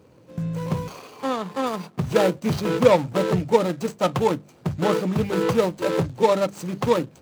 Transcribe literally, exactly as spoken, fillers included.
Я и ты живем в этом городе с тобой. Можем ли мы сделать этот город святой?